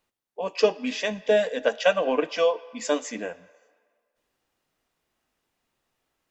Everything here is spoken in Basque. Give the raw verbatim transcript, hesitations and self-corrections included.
Otso Bixente eta Txano Gorritxo izan ziren.